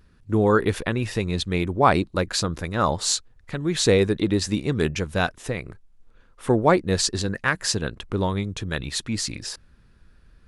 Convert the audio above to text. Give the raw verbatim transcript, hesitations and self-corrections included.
Nor if anything is made white like something else, can we say that it is the image of that thing, for whiteness is an accident belonging to many species.